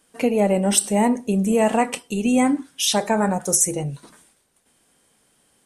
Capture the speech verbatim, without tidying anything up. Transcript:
Indarkeriaren ostean indiarrak hirian sakabanatu ziren.